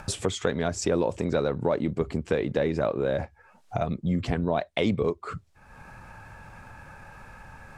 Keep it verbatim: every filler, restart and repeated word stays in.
It's frustrating me. I see a lot of things out there. Write your book in thirty days out there. Um, you can write a book.